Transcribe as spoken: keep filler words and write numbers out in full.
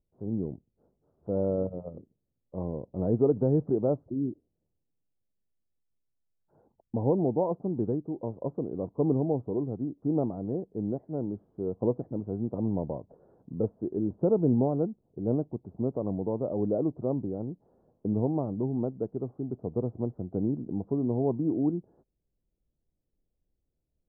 تسعين يوم. ف اه انا عايز اقول لك ده هيفرق بقى في ايه. ما هو الموضوع اصلا بدايته أص- اصلا الارقام اللي هم وصلوا لها دي فيما معناه ان احنا مش خلاص، احنا مش عايزين نتعامل مع بعض. بس السبب المعلن اللي انا كنت سمعت عن الموضوع ده او اللي قاله ترامب يعني، ان هم عندهم ماده كده الصين بتصدرها اسمها الفentanyl، المفروض ان هو بيقول